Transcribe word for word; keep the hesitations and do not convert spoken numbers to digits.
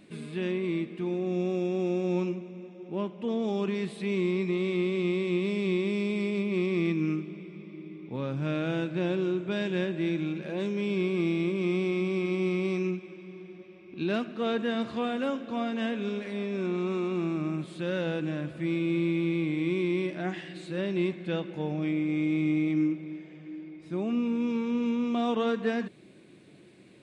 الزيتون وطور سينين وهذا البلد الأمين لقد خلقنا الإنسان في أحسن تقويم ثم ردد